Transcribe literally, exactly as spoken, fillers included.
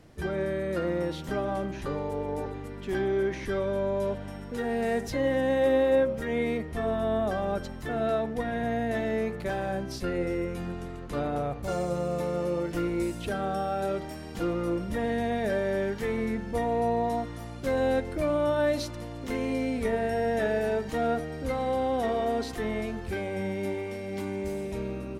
West from shore to shore, let every heart awake and sing. The Holy Child who Mary bore, the Christ, the everlasting King.